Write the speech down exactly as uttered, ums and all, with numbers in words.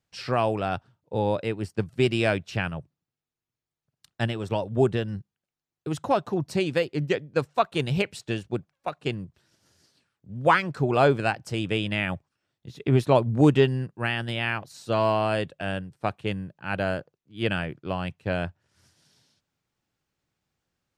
controller, or it was the video channel. And it was like wooden. It was quite cool T V. The fucking hipsters would fucking wank all over that T V now. It was like wooden round the outside and fucking had a, you know, like... Uh,